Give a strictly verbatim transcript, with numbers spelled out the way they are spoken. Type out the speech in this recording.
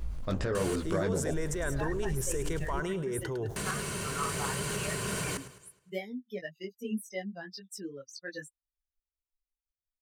Ivo जिले के अंदरूनी हिस्से के पानी ने थो Then get a fifteen stem bunch of tulips for just